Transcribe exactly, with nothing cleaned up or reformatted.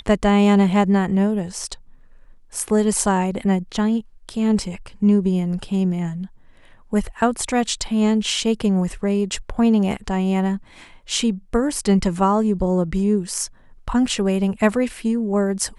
that Diana had not noticed, slid aside, and a gigantic Nubian came in. With outstretched hand shaking with rage, pointing at Diana, she burst into voluble abuse, punctuating every few words